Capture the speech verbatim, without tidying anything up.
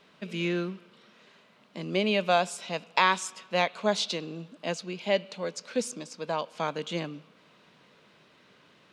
of you and many of us have asked that question as we head towards Christmas without Father Jim.